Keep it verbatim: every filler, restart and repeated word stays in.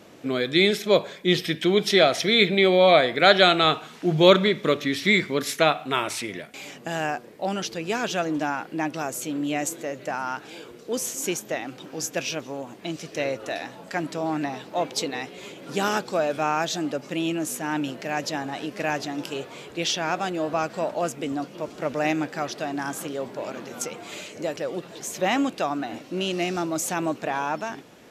jedinstvo institucija svih nivoa i građana u borbi protiv svih vrsta nasilja. Ono što ja želim da naglasim jeste da uz sistem, uz državu, entitete, kantone, općine, jako je važan doprinos samih građana i građanki rješavanju ovako ozbiljnog problema kao što je nasilje u porodici. Dakle, u svemu tome mi nemamo samo prava